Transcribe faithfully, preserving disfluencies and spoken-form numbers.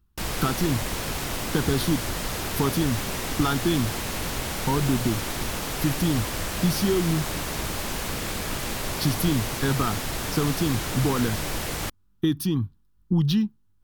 thirteen pepper soup, fourteen plantain or dodo, fifteen isiowu, sixteen eba, seventeen bole, eighteen uji.